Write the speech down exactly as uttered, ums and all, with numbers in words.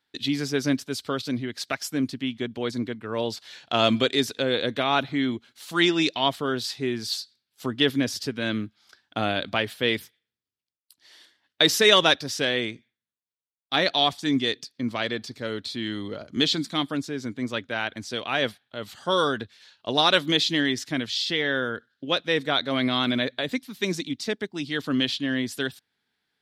Jesus isn't this person who expects them to be good boys and good girls, um, but is a, a God who freely offers his forgiveness to them uh, by faith. I say all that to say, I often get invited to go to uh, missions conferences and things like that. And so I have have heard a lot of missionaries kind of share what they've got going on. And I, I think the things that you typically hear from missionaries, they're